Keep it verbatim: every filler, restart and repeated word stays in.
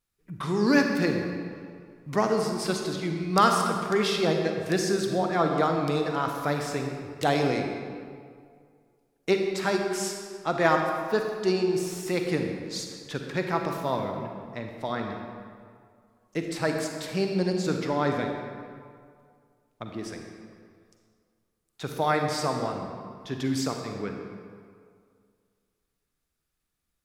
Gripping. Brothers and sisters, you must appreciate that this is what our young men are facing daily. It takes about fifteen seconds to pick up a phone and find it. It takes ten minutes of driving, I'm guessing, to find someone to do something with.